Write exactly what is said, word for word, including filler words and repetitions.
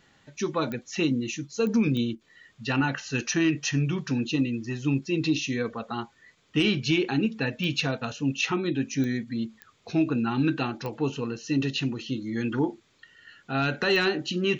juba ge ce ni shu tsadu ni janax train chindu tungchen in zezung tinti shyo pata de je anita ti cha ka sung chame do chubi khong nam da tropo so le center chimbo hi yendo a ta ya ji ni